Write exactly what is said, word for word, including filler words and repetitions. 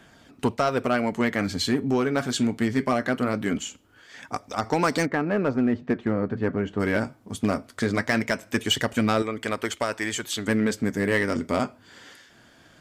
το τάδε πράγμα που έκανες εσύ μπορεί να χρησιμοποιηθεί παρακάτω εναντίον σου. Ακόμα και αν κανένας δεν έχει τέτοιο, τέτοια προϊστορία, ώστε να, ξέρεις, να κάνει κάτι τέτοιο σε κάποιον άλλον και να το έχεις παρατηρήσει ότι συμβαίνει μέσα στην εταιρεία κτλ.